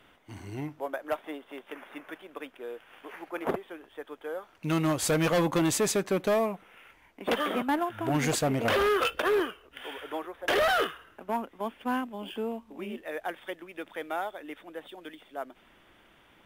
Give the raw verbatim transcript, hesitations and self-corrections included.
Mmh. Bon, ben là, c'est une petite brique. Vous, vous connaissez ce, cet auteur? Non, non. Samira, vous connaissez cet auteur? J'ai mal entendu. Bonjour, Samira. Bonjour, Samira. Bon, bonsoir, bonjour. Oui, euh, Alfred Louis de Prémar, Les fondations de l'islam.